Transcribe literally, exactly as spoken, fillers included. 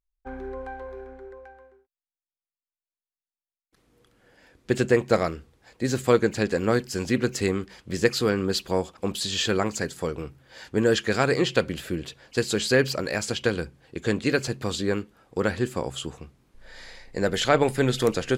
Bitte denkt daran, diese Folge enthält erneut sensible Themen wie sexuellen Missbrauch und psychische Langzeitfolgen. Wenn ihr euch gerade instabil fühlt, setzt euch selbst an erster Stelle. Ihr könnt jederzeit pausieren oder Hilfe aufsuchen. In der Beschreibung findest du Unterstützung